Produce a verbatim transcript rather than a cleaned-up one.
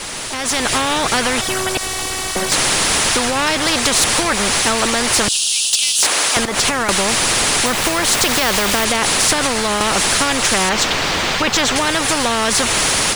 As in all other human animals, the widely discordant elements of and the terrible were forced together by that subtle law of contrast, which is one of the laws of